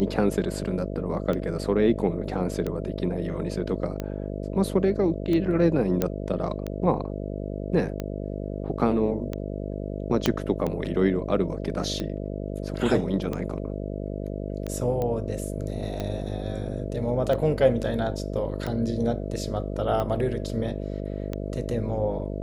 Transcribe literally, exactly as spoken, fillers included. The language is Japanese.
にキャンセルするんだったら分かるけど、それ以降のキャンセルはできないようにするとか、まあそれが受け入れられないんだったら、まあね、他の、まあ、塾とかもいろいろあるわけだし、そこでもいいんじゃないかな。はい、そうですね。でもまた今回みたいなちょっと感じになってしまったら、まあ、ルール決めてても